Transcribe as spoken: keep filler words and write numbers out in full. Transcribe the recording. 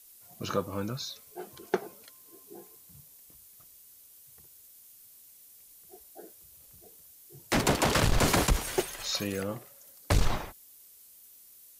What's got behind us? See ya.